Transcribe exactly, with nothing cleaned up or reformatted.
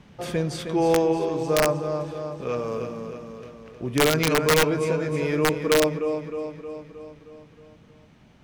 Finsko za uh, udělení Nobelovy ceny míru pro